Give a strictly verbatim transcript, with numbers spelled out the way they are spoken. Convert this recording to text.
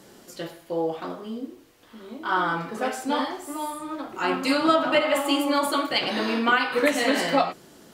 stuff for Halloween. Yeah. Um, Christmas. That's not wrong. I do love a bit of a seasonal something, and then we might return. Christmas